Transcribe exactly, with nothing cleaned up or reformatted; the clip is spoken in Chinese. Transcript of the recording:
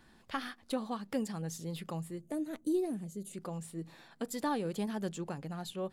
他就花更长的时间去公司，但他依然还是去公司，而直到有一天他的主管跟他说，